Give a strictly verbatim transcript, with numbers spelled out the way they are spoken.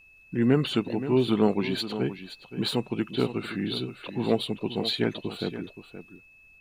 Lui-même se propose de l'enregistrer, mais son producteur refuse, trouvant son potentiel trop faible.